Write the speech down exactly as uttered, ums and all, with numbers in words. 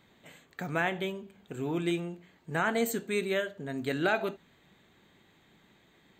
commanding, ruling, ನಾನೇ superior, ನನಗೆಲ್ಲ ಗೊತ್ತು